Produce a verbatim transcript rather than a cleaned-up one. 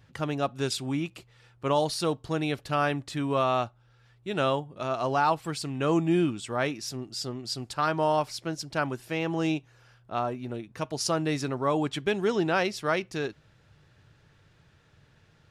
coming up this week, but also plenty of time to, uh, you know, uh, allow for some no news, right? Some some some time off, spend some time with family, uh, you know, a couple Sundays in a row, which have been really nice, right? To